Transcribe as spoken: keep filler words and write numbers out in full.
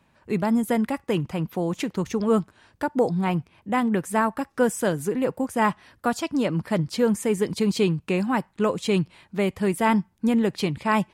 Ủy ban Nhân dân các tỉnh, thành phố trực thuộc Trung ương, các bộ ngành đang được giao các cơ sở dữ liệu quốc gia có trách nhiệm khẩn trương xây dựng chương trình, kế hoạch, lộ trình về thời gian, nhân lực triển khai,